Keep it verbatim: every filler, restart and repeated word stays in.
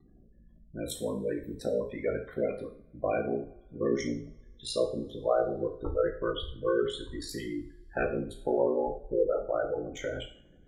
That's one way you can tell if you got a correct Bible version. Just open the Bible, look at the very first verse. If you see heavens plural, throw that Bible in the trash.